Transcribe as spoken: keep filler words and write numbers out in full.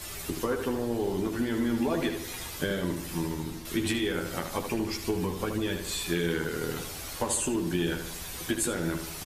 Поэтому, например, в Минблаге э, идея о том, чтобы поднять э, пособие специально